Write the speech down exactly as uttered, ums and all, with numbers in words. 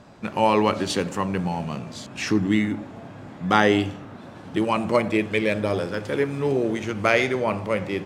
all what they said from the Mormons. Should we buy the one point eight million dollars? I tell him, no, we should buy the one point eight